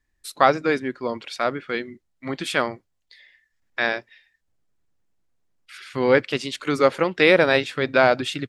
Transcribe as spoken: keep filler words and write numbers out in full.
quase dois mil quilômetros, sabe? Foi muito chão. É, foi porque a gente cruzou a fronteira, né? A gente foi da, do Chile